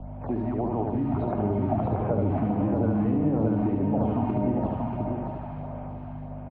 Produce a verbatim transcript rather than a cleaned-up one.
Plaisir aujourd'hui, parce que ça fait depuis des années, des morceaux